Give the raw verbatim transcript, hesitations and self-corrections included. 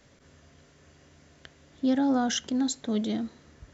ералаш киностудия